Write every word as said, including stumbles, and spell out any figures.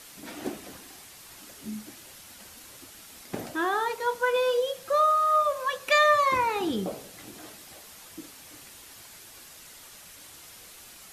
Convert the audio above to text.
Ai,頑張れ、いい子。もう一回。